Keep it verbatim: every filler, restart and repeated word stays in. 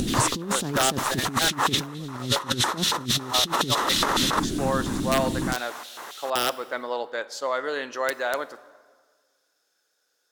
School site substitution to minimize the disruption to your teachers. Uh, explorers as well to kind of collab with them a little bit. So I really enjoyed that. I went to